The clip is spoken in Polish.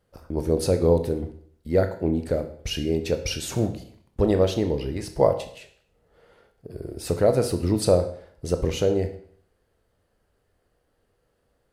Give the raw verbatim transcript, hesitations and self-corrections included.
mówiącego o tym, jak unika przyjęcia przysługi, ponieważ nie może jej spłacić. Sokrates odrzuca zaproszenie